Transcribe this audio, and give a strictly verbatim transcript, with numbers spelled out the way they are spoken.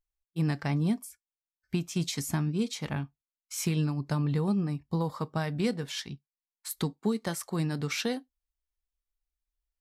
И, наконец, к пяти часам вечера, сильно утомленный, плохо пообедавший, с тупой тоской на душе,